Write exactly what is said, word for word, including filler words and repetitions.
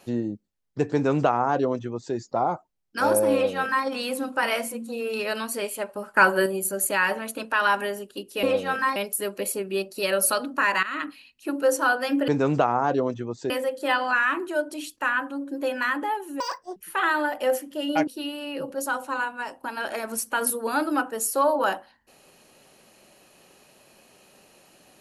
de, dependendo da área onde você está. Nossa, É, regionalismo parece que, eu não sei se é por causa das redes sociais, mas tem palavras aqui que regional. Antes eu percebia que era só do Pará, que o pessoal da empresa dependendo da área onde você que é lá de outro estado, que não tem nada a ver, fala. Eu fiquei em que o pessoal falava, quando é, você tá zoando uma pessoa,